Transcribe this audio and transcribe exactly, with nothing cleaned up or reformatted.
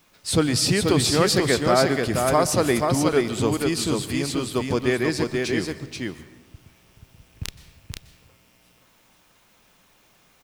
Solicito, Solicito ao senhor secretário, secretário que faça a leitura, faça a leitura dos ofícios, dos ofícios vindos do Poder, do Executivo. Poder Executivo.